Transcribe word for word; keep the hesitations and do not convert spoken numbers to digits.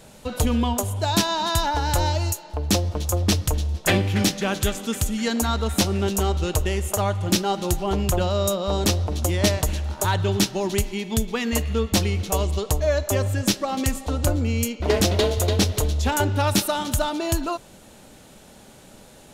But you must die. Thank you, Jah, just to see another sun, another day, start another one done. Yeah, I don't worry even when it looks bleak, cause the earth, yes, is promised to the meek. Yeah. Chant our songs, I may look.